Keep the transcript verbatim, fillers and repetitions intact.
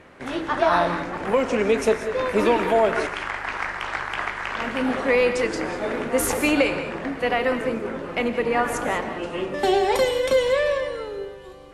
Um, virtually makes it his own voice. And he created this feeling that I don't think anybody else can.